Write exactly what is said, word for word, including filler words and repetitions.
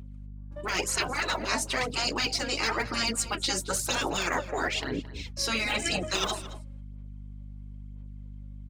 Right, so we're the western gateway to the Everglades, which is the saltwater portion. So you're going to see Gulf,